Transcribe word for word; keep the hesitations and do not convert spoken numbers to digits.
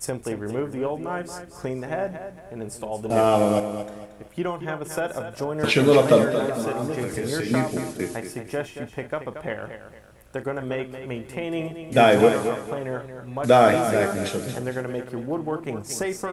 Simply remove the old knives, clean the head, and install the new. Uh, if you don't have a set of joiners and knife setting jigs in your shop, I suggest you pick up a pair. They're going to make maintaining your planer much easier, and they're going to make your woodworking safer.